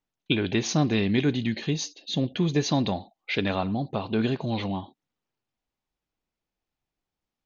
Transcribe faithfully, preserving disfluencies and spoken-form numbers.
Le dessin des Mélodies du Christ sont tous descendants, généralement par degrés conjoints.